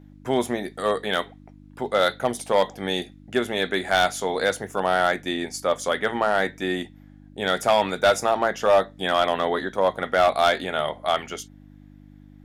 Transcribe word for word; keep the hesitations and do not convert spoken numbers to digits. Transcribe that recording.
pulls me, uh, you know, pu- uh, comes to talk to me, gives me a big hassle, asks me for my I D and stuff. So I give him my I D, you know, tell him that that's not my truck. You know, I don't know what you're talking about. I, you know, I'm just